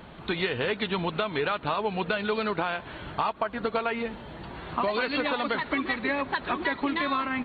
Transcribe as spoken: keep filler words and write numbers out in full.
तो ये है कि जो मुद्दा मेरा था वो मुद्दा इन लोगों ने उठाया। आप पार्टी तो कल आई है, कांग्रेस से सस्पेंड कर दिया, अब क्या खुल के बाहर आएंगे?